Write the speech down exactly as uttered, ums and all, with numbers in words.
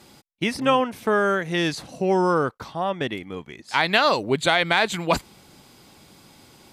He's known for his horror comedy movies. I know, which I imagine what